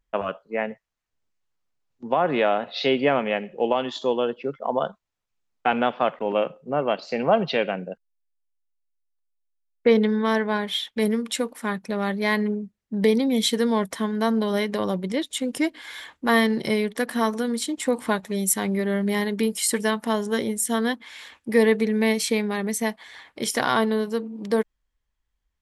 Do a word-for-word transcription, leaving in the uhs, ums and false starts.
vardır. Yani var ya, şey diyemem yani, olağanüstü olarak yok ama benden farklı olanlar var. Senin var mı çevrende? Benim var var. Benim çok farklı var. Yani benim yaşadığım ortamdan dolayı da olabilir. Çünkü ben e, yurtta kaldığım için çok farklı insan görüyorum. Yani bin küsurdan fazla insanı görebilme şeyim var. Mesela işte aynı odada